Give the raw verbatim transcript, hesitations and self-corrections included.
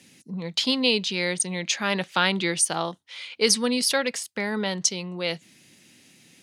in your teenage years and you're trying to find yourself is when you start experimenting with